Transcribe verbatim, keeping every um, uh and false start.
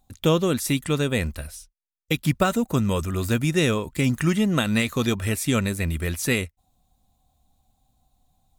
Todo el ciclo de ventas. Equipado con módulos de video que incluyen manejo de objeciones de nivel C,